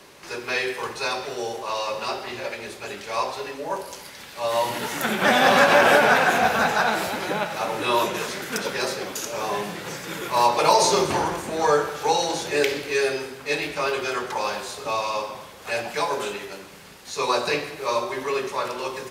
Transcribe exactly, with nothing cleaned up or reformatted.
that may, for example, uh, not be having as many jobs anymore. Um, uh, I don't know, I'm just, just guessing. Um, uh, but also for, for roles in, in any kind of enterprise uh, and government even. So I think uh, we really try to look at